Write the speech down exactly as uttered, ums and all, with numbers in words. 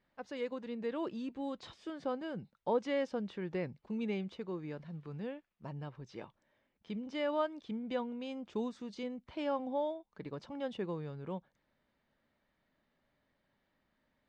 앞서 예고드린 대로 이 부 첫 순서는 어제 선출된 국민의힘 최고위원 한 분을 만나보지요. 김재원, 김병민, 조수진, 태영호 그리고 청년 최고위원으로